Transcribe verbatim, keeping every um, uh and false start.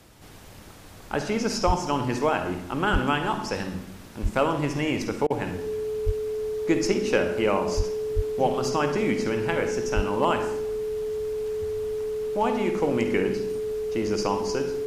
As Jesus started on his way, a man ran up to him and fell on his knees before him. "Good teacher," he asked, "what must I do to inherit eternal life?" "Why do you call me good?" Jesus answered.